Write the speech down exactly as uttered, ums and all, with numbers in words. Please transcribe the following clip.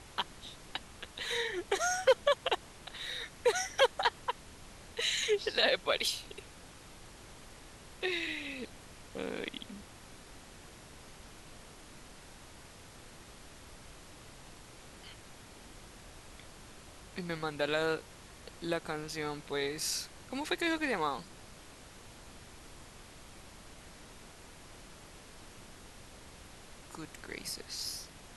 La de París. Ay, y me manda la, la canción, pues. ¿Cómo fue que dijo que se llamaba? Good Graces.